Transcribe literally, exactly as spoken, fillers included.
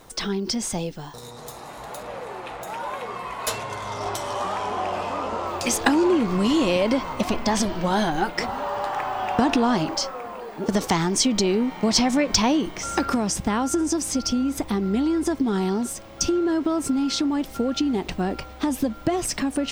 Time to savor. It's only weird if it doesn't work. Bud Light. For the fans who do whatever it takes. Across thousands of cities and millions of miles, T-Mobile's nationwide four G network has the best coverage